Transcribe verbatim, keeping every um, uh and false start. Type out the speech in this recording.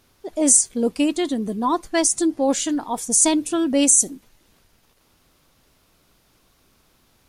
The town is located in the northwestern portion of the Central Basin.